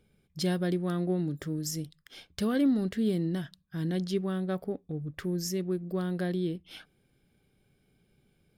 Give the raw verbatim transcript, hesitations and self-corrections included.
gy'abalibwa ng'omutuuze. Tewali muntu yenna anaggibwangako obutuuze bw'eggwanga lye